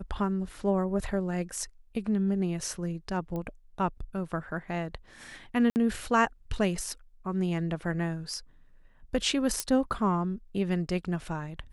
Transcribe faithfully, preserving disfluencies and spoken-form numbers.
upon the floor with her legs ignominiously doubled up over her head, and a new flat place on the end of her nose. But she was still calm, even dignified.